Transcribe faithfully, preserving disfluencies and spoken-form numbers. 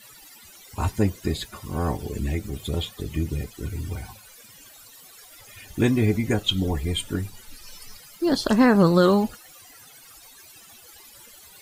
I think this Carl enables us to do that really well. Linda, have you got some more history? Yes, I have a little.